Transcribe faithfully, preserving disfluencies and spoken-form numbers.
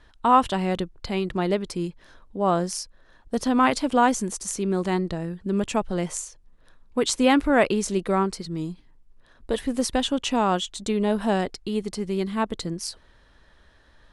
after I had obtained my liberty, was, that I might have licence to see Mildendo, the metropolis, which the Emperor easily granted me, but with the special charge to do no hurt either to the inhabitants